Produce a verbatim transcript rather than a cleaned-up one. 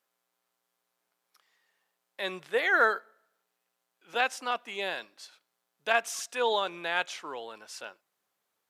And there, that's not the end. That's still unnatural in a sense.